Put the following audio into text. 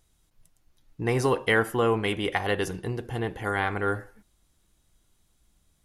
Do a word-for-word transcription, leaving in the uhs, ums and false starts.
Nasal airflow may be added as an independent parameter.